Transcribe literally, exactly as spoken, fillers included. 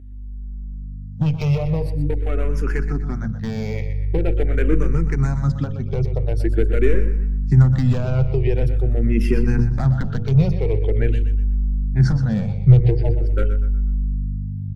Y que ya no solo fuera un sujeto con el que, bueno, como en el uno, ¿no? Que nada más platicas con la secretaria, sino que ya tuvieras como misiones, aunque pequeñas, pero con él. Eso me, me empezó a gustar.